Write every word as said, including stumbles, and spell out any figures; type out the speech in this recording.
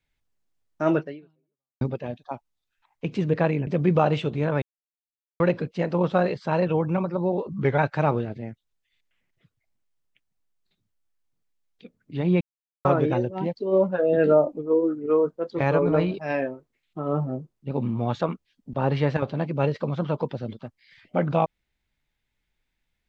हाँ बताइए। बताया तो था। एक चीज बेकार ही लगती है, जब भी बारिश होती है ना भाई, थोड़े कच्चे हैं तो वो सारे सारे रोड ना, मतलब वो बेकार खराब हो जाते हैं। तो यही एक बहुत हाँ बेकार ये लगती बात है। तो है, क्योंकि रो, रोड रोड का तो शहरों में प्रॉब्लम भाई है यार। हाँ हाँ। देखो मौसम, बारिश ऐसा होता है ना कि बारिश का मौसम सबको पसंद होता है, बट गाँव